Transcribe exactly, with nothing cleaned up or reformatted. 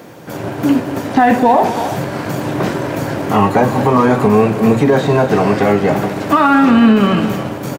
最高。あの外国のよくむき出しになってるおもちゃあるじゃん。ああ、うんうん。